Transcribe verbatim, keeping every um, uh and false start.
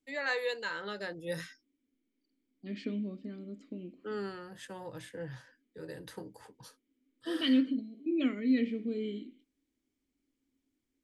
越来越难了，感觉。那生活非常的痛苦。嗯，生活是有点痛苦。我感觉可能育儿也是会